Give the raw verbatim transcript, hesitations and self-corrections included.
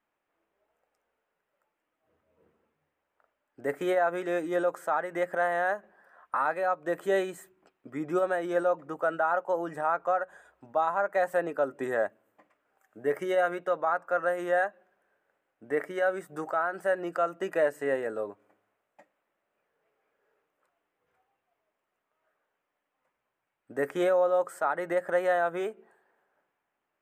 देखिए अभी ये लोग साड़ी देख रहे हैं। आगे अब देखिए इस वीडियो में ये लोग दुकानदार को उलझाकर बाहर कैसे निकलती है। देखिए अभी तो बात कर रही है, देखिए अब इस दुकान से निकलती कैसे है ये लोग। देखिए वो लोग साड़ी देख रही है अभी।